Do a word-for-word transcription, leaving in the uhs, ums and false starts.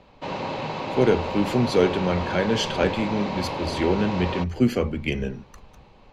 Vor der Prüfung sollte man keine streitigen Diskussionen mit dem Prüfer beginnen.